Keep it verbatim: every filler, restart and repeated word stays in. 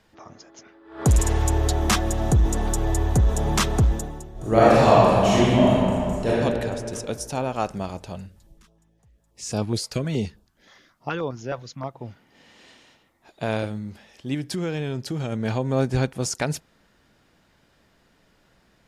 setzen. Ride Hard, Dream On, der Podcast des Ötztaler Radmarathon. Servus Tommy. Hallo, servus Marco. Ähm, liebe Zuhörerinnen und Zuhörer, wir haben heute halt was ganz